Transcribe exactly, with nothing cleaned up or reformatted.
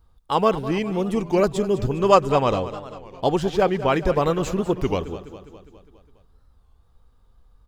আমার ঋণ মঞ্জুর করার জন্য ধন্যবাদ রামারাও। অবশেষে আমি বাড়িটা বানানো শুরু করতে পারব।